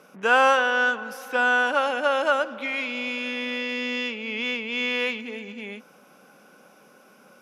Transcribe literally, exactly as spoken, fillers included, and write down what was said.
دستم گیر